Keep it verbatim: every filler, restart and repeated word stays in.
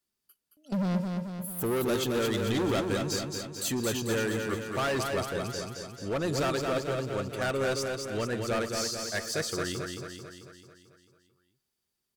Four legendary new weapons, two legendary reprised weapons, one exotic weapon, one catalyst, one exotic accessory,